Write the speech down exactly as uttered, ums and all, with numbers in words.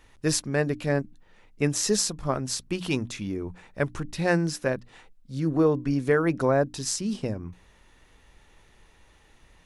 This mendicant insists upon speaking to you and pretends that you will be very glad to see him.